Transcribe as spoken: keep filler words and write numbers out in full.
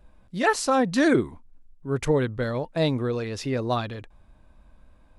"Yes, I do," retorted Beryl angrily as he alighted.